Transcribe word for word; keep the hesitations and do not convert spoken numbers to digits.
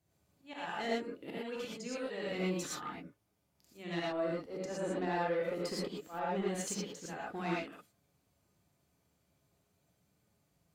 Yeah, and, and we can do it at any time. You know, it, it doesn't matter if it took you five minutes to get to that point.